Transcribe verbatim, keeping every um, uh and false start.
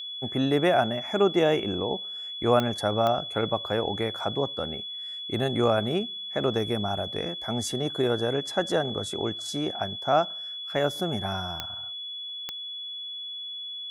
빌립의 아내 헤로디아의 일로 요한을 잡아 결박하여 옥에 가두었더니 이는 요한이 헤로데에게 말하되 당신이 그 여자를 차지한 것이 옳지 않다 하였음이라.